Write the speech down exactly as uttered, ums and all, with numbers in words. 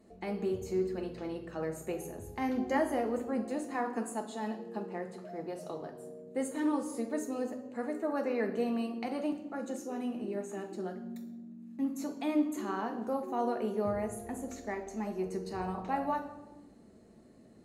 N B two twenty twenty color spaces, and does it with reduced power consumption compared to previous OLEDs. This panel is super smooth, perfect for whether you're gaming, editing, or just wanting your setup to look. And to end talk, go follow Ayorus and subscribe to my YouTube channel by what